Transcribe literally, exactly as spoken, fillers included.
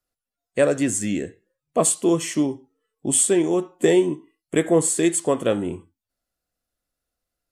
Ela dizia: Pastor Chu, o senhor tem preconceitos contra mim.